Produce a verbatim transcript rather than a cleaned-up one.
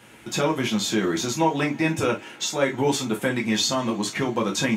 The television series. It's not linked into Slade Wilson defending his son that was killed by the teen.